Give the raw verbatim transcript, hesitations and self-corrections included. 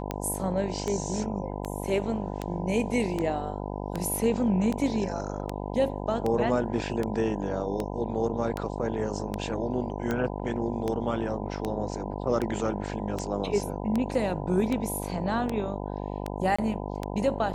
Sana bir şey diyeyim mi? Seven nedir ya? Abi Seven nedir ya? Ya bak ben Normal bir film değil ya. O, o normal kafayla yazılmış ya. Onun yönetmeni onu normal yazmış olamaz ya. Bu kadar güzel bir film yazılamaz ya. kesinlikle ya böyle bir senaryo, yani bir de baş